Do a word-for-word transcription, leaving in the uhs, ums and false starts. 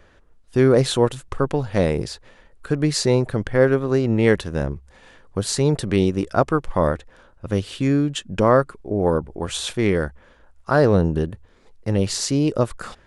through a sort of purple haze, could be seen comparatively near to them what seemed to be the upper part of a huge dark orb or sphere, islanded in a sea of clouds.